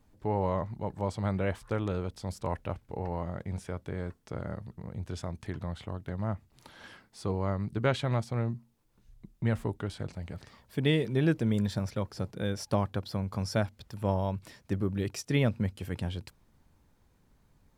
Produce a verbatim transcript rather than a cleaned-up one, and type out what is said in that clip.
på vad, vad som händer efter livet som startup och inse att det är ett uh, intressant tillgångslag det med. Så um, det börjar kännas som en, mer fokus helt enkelt. För det, det är lite min känsla också att uh, startup som koncept var, det bubblar extremt mycket för kanske